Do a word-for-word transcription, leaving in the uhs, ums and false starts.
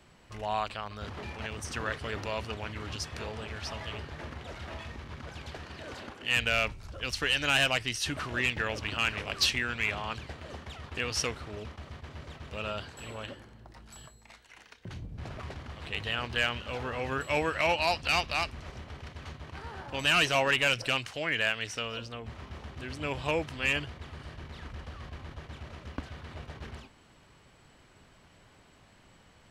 block on the when it was directly above the one you were just building or something. And uh, it was pretty. And then I had like these two Korean girls behind me, like cheering me on. It was so cool. But uh, anyway. Okay, down, down, over, over, over. Oh, oh, oh, oh. Well, now he's already got his gun pointed at me, so there's no, there's no hope, man.